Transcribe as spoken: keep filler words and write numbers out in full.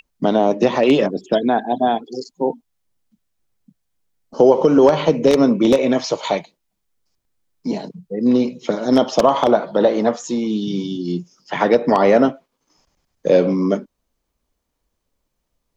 ما انا دي حقيقه، بس انا انا هو كل واحد دايما بيلاقي نفسه في حاجه، يعني فاهمني. فانا بصراحه لا بلاقي نفسي في حاجات معينه. أم،